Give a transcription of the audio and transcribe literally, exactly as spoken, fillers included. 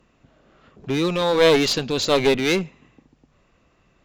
Do you know where is Sentosa Gateway?